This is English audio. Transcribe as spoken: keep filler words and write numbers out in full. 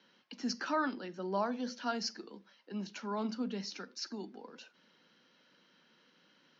It is currently the largest high school in the Toronto District School Board.